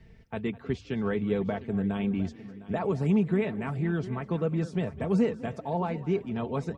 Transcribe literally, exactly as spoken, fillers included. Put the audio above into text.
I did Christian radio back in the nineties. That was Amy Grant. Now here's Michael W. Smith. That was it. That's all I did. You know, it wasn't